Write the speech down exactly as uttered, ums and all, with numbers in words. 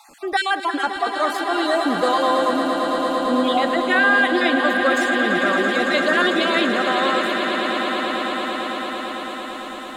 Nadto prostując dom. Nie wyganiaj nas, gościno, nie wyganiaj nas.